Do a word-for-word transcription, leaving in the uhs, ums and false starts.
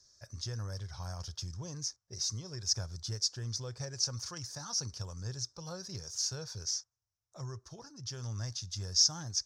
and generated high-altitude winds, this newly discovered jet stream is located some three thousand kilometres below the Earth's surface. A report in the journal Nature Geoscience